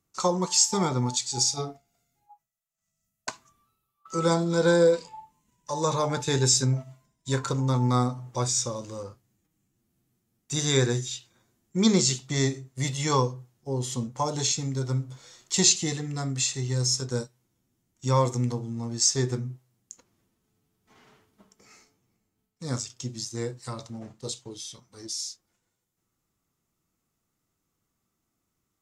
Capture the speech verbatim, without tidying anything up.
kalmak istemedim açıkçası. Ölenlere Allah rahmet eylesin, yakınlarına başsağlığı dileyerek minicik bir video olsun paylaşayım dedim. Keşke elimden bir şey gelse de yardımda bulunabilseydim. Ne yazık ki biz de yardıma muhtaç pozisyondayız.